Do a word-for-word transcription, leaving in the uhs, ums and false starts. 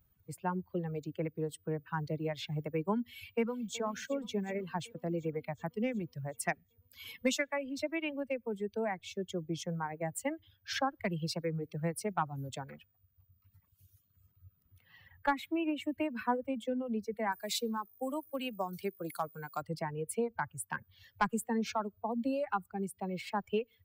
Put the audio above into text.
ইসলাম, খুলনা মেডিকেলে পিরোজপুরের ভান্ডারিয়ার শাহিদা বেগম এবং যশোর জেনারেল হাসপাতালে রেবেকা খাতুনের মৃত্যু হয়েছে। বেসরকারি হিসাবে ডেঙ্গুতে পর্যন্ত একশো চব্বিশ জন মারা গেছেন, সরকারি হিসাবে মৃত্যু হয়েছে বাবান্ন জনের। কাশ্মীর ইস্যুতে ভারতের জন্য নিজেদের আকাশসীমা পুরোপুরি বন্ধের পরিকল্পনার কথা জানিয়েছে পাকিস্তান। পাকিস্তানের সড়ক পথ দিয়ে আফগানিস্তানের সাথে